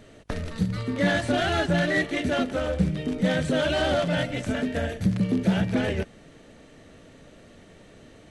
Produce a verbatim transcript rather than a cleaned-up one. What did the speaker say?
Yasolo zali kitoko, yasolo baki sante, kaka yo.